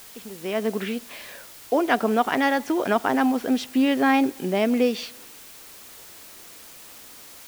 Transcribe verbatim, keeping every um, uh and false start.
Eine sehr, sehr gute Geschichte. Und dann kommt noch einer dazu, noch einer muss im Spiel sein, nämlich